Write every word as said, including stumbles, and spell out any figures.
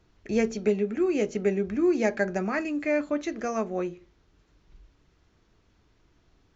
Я тебя люблю, я тебя люблю, я когда маленькая хочет головой.